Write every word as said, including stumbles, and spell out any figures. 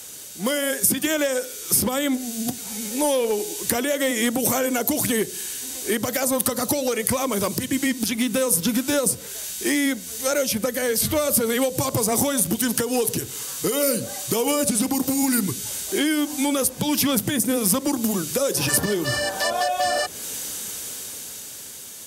Мы сидели с моим ну, коллегой и бухали на кухне, и показывают Кока-Колу рекламы, там, пи-пи-пи, джигидес, джигидес. И, короче, такая ситуация, его папа заходит с бутылкой водки. Эй, давайте забурбулим. И ну, у нас получилась песня «Забурбуль». Давайте сейчас поем.